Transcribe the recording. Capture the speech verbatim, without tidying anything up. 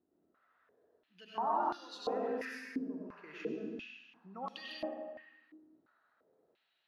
The novel was very publication noted